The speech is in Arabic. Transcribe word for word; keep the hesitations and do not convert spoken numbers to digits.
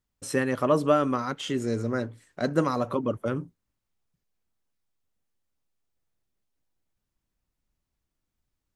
بس يعني خلاص بقى ما عادش زي زمان، قدم على كبر، فاهم.